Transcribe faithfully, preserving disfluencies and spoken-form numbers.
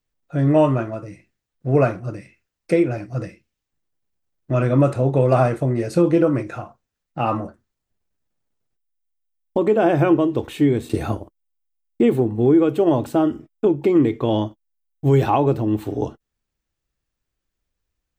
去安慰我哋、鼓勵我哋、激勵我哋。我哋咁嘅禱告啦，係奉耶穌基督名求，阿門。我記得喺香港讀書嘅時候，幾乎每個中學生都經歷過會考嘅痛苦啊！